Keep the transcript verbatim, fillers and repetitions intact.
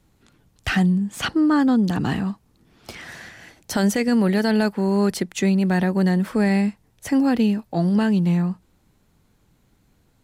단 삼만 원 남아요. 전세금 올려달라고 집주인이 말하고 난 후에 생활이 엉망이네요.